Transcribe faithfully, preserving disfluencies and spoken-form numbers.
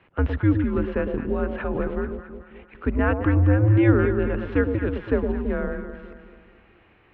Unscrupulous as it was, however, it could not bring them nearer than a circuit of several yards.